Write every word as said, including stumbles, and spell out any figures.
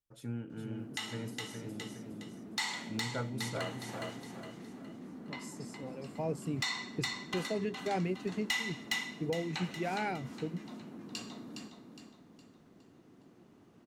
tinha um, um senso assim, muito aguçado, sabe? Nossa senhora, eu falo assim, o pessoal de antigamente, a gente, igual hoje em dia, todo